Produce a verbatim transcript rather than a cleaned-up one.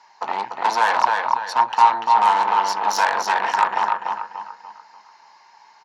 Sometimes known as Exile.